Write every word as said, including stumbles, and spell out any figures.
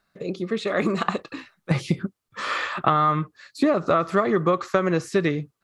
Thank you for sharing that. Thank you. Um, so yeah, uh, throughout your book, Feminist City,